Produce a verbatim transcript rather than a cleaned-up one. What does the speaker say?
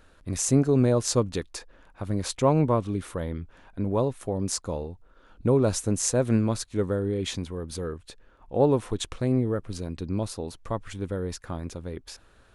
In a single male subject, having a strong bodily frame and well-formed skull, no less than seven muscular variations were observed, all of which plainly represented muscles proper to the various kinds of apes.